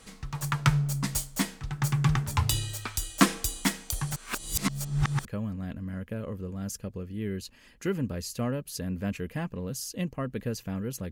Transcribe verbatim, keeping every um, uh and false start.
In Latin America over the last couple of years, driven by startups and venture capitalists, in part because founders like